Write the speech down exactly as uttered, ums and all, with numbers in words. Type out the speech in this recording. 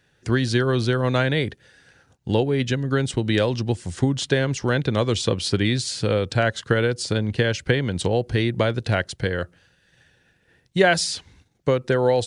three zero zero nine eight. Low-wage immigrants will be eligible for food stamps, rent, and other subsidies, uh, tax credits, and cash payments, all paid by the taxpayer. Yes, but there are